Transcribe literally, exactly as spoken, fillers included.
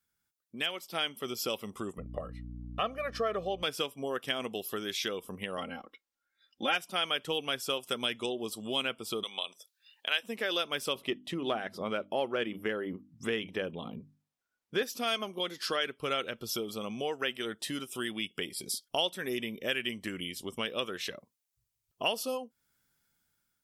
Now it's time for the self-improvement part. I'm going to try to hold myself more accountable for this show from here on out. Last time I told myself that my goal was one episode a month, and I think I let myself get too lax on that already very vague deadline. This time I'm going to try to put out episodes on a more regular two to three week basis, alternating editing duties with my other show. Also,